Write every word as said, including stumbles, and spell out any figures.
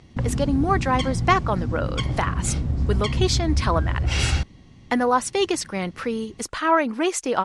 is getting more drivers back on the road fast with location telematics. And the Las Vegas Grand Prix is powering race day